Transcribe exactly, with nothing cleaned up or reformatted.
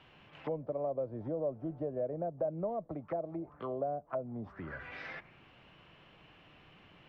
contra la decisió del jutge Llarena de no aplicar-li l'amnistia.